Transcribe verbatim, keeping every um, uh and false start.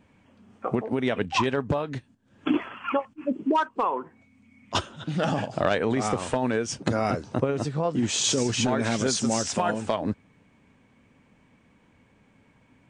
What, what do you have, a jitterbug? No, a smartphone. No. All right, at least wow. the phone is. God. What is it called? You so shouldn't have a smartphone. a smartphone.